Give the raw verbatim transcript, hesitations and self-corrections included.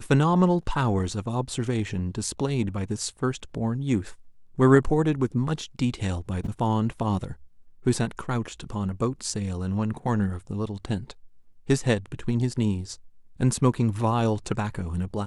Phenomenal powers of observation displayed by this firstborn youth were reported with much detail by the fond father, who sat crouched upon a boat sail in one corner of the little tent, his head between his knees, and smoking vile tobacco in a black